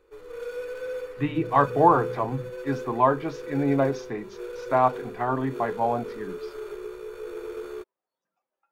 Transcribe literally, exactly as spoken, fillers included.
The Arboretum is the largest in the United States, staffed entirely by volunteers.